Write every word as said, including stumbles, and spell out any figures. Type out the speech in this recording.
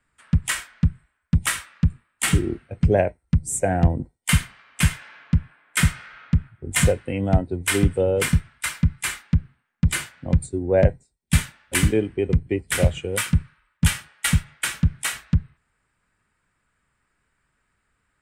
to a clap sound. You can set the amount of reverb, not too wet, a little bit of bit crusher.